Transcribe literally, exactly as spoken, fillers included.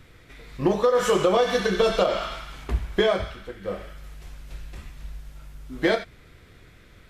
Ну хорошо, давайте тогда так. Пятки тогда. Пятки.